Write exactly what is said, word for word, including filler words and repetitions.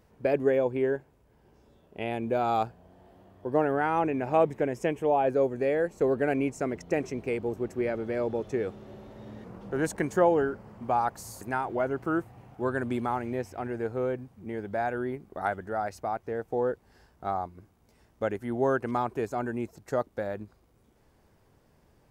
bed rail here, and uh, we're going around, and the hub's going to centralize over there, so we're going to need some extension cables, which we have available too. So this controller box is not weatherproof. We're going to be mounting this under the hood near the battery. I have a dry spot there for it. Um, but if you were to mount this underneath the truck bed,